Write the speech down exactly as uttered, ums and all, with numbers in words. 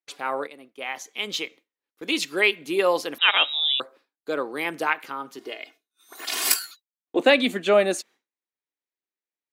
horsepower in a gas engine. For these great deals and go to ram dot com today. Well, thank you for joining us.